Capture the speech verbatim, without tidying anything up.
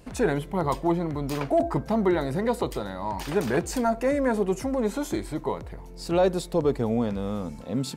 십칠 엠 십팔 갖고 오시는 분들은 꼭 급한 분량이 생겼었잖아요. 이제 매치나 게임에서도 충분히 쓸 수 있을 것 같아요. 슬라이드 스톱의 경우에는 엠